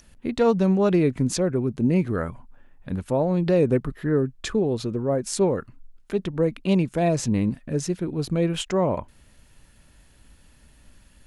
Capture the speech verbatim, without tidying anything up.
He told them what he had concerted with the Negro, and the following day they procured tools of the right sort, fit to break any fastening as if it was made of straw.